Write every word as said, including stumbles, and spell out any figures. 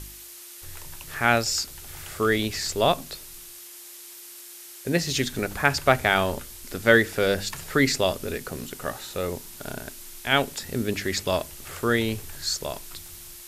has free slot. And this is just going to pass back out the very first free slot that it comes across. So uh, out inventory slot, free slot.